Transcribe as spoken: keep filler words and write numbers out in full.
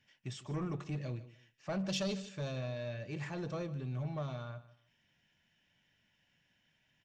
يسكرولوا كتير قوي. فانت شايف آه، ايه الحل طيب، لان هم